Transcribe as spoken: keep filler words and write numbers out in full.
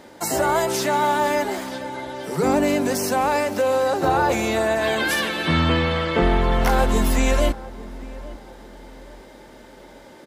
Sunshine, running beside the lions. I've been feeling